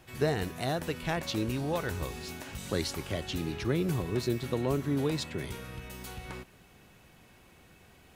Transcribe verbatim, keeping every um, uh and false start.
Then add the Cat Genie water hose. Place the Cat Genie drain hose into the laundry waste drain.